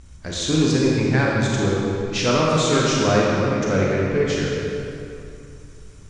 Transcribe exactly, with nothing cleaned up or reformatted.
As soon as anything happens to it, shut off the searchlight and let me try to get a picture.